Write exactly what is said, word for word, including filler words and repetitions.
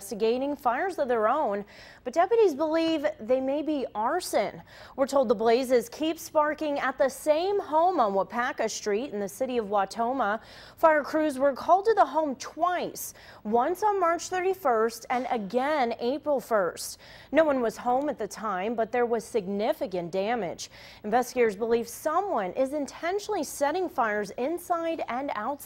investigating fires of their own, but deputies believe they may be arson. We're told the blazes keep sparking at the same home on Wapaka Street in the city of Wautoma. Fire crews were called to the home twice, once on March thirty-first and again April first. No one was home at the time, but there was significant damage. Investigators believe someone is intentionally setting fires inside and outside